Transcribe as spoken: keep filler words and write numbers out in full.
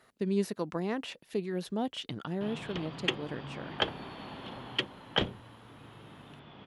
The musical branch figures much in Irish Romantic literature.